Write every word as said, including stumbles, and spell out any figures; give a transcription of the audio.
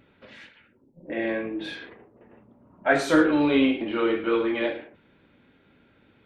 And I certainly enjoyed building it.